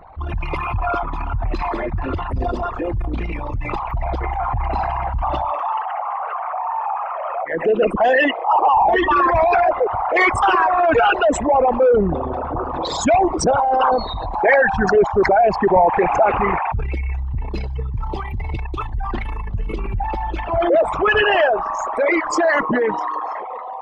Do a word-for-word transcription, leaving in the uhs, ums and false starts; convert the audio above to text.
Into the paint. Oh, it's good. Goodness, what a move. Showtime. There's your Mister Basketball, Kentucky. That's what it is. State champions.